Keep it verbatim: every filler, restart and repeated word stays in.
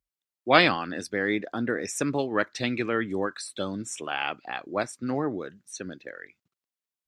Wyon is buried under a simple rectangular York stone slab at West Norwood Cemetery.